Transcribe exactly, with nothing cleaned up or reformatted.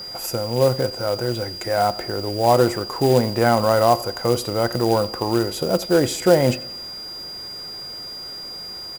So look at that, there's a gap here. The waters were cooling down right off the coast of Ecuador and Peru. So that's very strange.